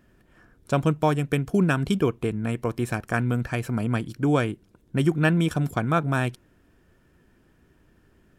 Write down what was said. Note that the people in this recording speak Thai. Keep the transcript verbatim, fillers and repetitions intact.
จอมพลป.ยังเป็นผู้นำที่โดดเด่นในประวัติศาสตร์การเมืองไทยสมัยใหม่อีกด้วยในยุคนั้นมีคำขวัญมากมาย